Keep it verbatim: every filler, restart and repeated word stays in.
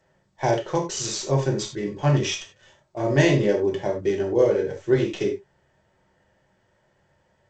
Had Cox's offence been punished, Armenia would have been awarded a free kick.